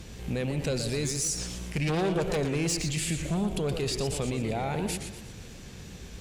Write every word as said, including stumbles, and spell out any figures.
né? Muitas vezes criando até leis que dificultam a questão familiar, enfim.